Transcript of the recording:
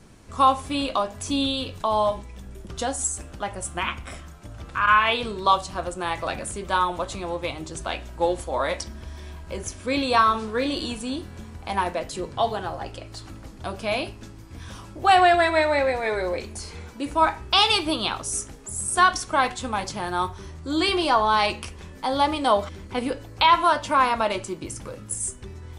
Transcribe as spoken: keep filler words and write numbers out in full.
coffee or tea or just like a snack. I love to have a snack, like I sit down watching a movie and just like go for it. It's really um really easy, and I bet you all gonna like it. Okay? Wait, wait, wait, wait, wait, wait, wait, wait, wait. Before anything else, subscribe to my channel, leave me a like, and let me know, have you ever tried amaretti biscuits?